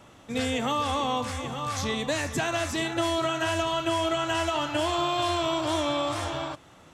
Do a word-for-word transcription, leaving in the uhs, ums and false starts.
نیها چی بهتر از این نوران الان نوران الان نور